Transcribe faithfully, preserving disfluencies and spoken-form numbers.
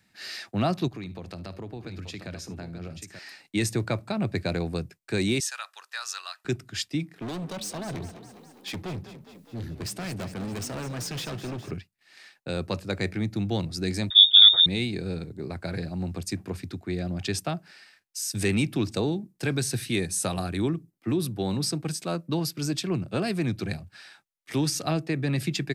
Un alt lucru important, apropo pentru cei care sunt angajați, este o capcană pe care o văd, că ei se raportează la cât câștig, luând doar salariul. Și punct. Păi stai, dar pe lângă salariu mai sunt și alte lucruri. Uh, poate dacă ai primit un bonus, de exemplu, mei, uh, la care am împărțit profitul cu ei anul acesta, venitul tău trebuie să fie salariul plus bonus împărțit la douăsprezece luni. Ăla e venitul real. Plus alte beneficii pe